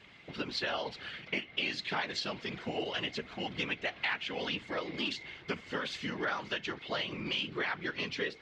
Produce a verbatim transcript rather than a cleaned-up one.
themselves. It is kind of something cool, and it's a cool gimmick that actually, for at least the first few rounds that you're playing, may grab your interest.